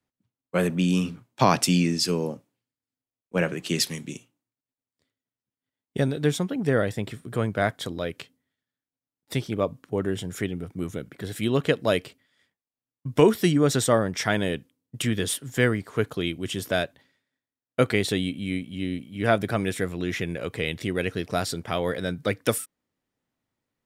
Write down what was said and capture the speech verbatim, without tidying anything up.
whether it be parties or whatever the case may be. Yeah, and there's something there, I think, if going back to like thinking about borders and freedom of movement, because if you look at like both the U S S R and China do this very quickly, which is that, okay, so you you you you have the communist revolution, okay, and theoretically class and power, and then like the